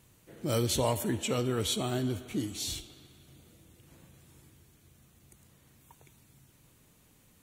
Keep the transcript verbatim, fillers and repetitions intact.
Let us offer each other a sign of peace.